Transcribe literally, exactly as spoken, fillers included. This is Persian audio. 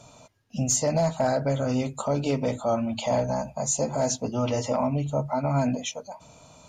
این سه نفر برای کاگبه کار میکردند و سپس به دولت آمریکا پناهنده شدند.